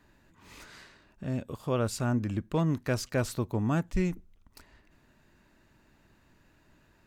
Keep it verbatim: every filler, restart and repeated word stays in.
Ε, ο Χορασάντι λοιπόν, Κασκά στο κομμάτι.